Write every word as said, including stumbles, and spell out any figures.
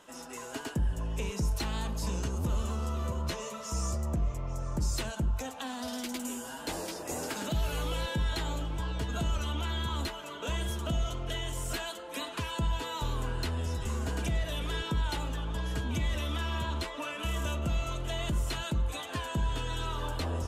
It's time to vote this sucker out. Vote him out, vote him out. Let's vote this sucker out. Get him out, get him out. We need to vote this sucker out.